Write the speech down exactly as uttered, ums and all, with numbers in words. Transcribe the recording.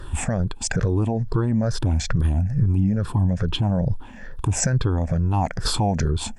front stood a little gray-mustached man in the uniform of a general, the center of a knot of soldiers.